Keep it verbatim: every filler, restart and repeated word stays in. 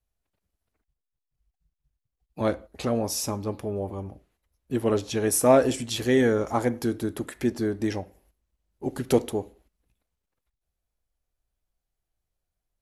Ouais, clairement, si c'est un bien pour moi, vraiment. Et voilà, je dirais ça, et je lui dirais euh, arrête de, de t'occuper de, des gens. Occupe-toi de toi.